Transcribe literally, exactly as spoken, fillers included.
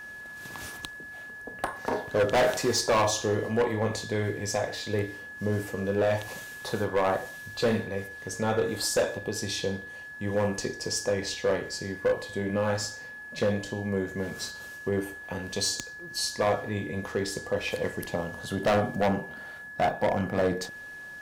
Go back to your star screw, and what you want to do is actually move from the left to the right gently, because now that you've set the position, you want it to stay straight. So you've got to do nice, gentle movements with, and just slightly increase the pressure every time, because we don't want that bottom blade to